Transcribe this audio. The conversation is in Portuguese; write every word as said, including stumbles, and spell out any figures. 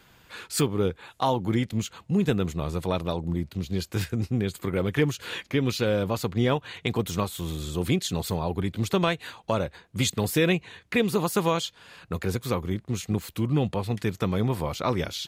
sobre algoritmos. Muito andamos nós a falar de algoritmos neste, neste programa. Queremos, queremos a vossa opinião, enquanto os nossos ouvintes não são algoritmos também. Ora, visto não serem, queremos a vossa voz. Não quer dizer que os algoritmos no futuro não possam ter também uma voz. Aliás,